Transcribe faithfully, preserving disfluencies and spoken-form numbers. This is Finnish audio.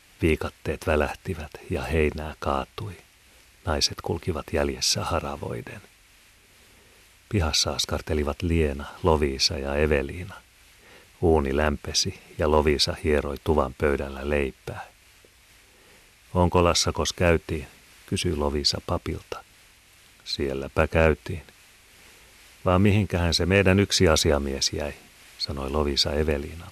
Viikatteet välähtivät ja heinää kaatui. Naiset kulkivat jäljessä haravoiden. Pihassa askartelivat Liena, Loviisa ja Eveliina. Uuni lämpesi ja Loviisa hieroi tuvan pöydällä leipää. Onko Lassakos käytiin, kysyi Loviisa papilta. Sielläpä käytiin. Vaan mihinkähän se meidän yksi asiamies jäi, sanoi Loviisa Eveliinalle.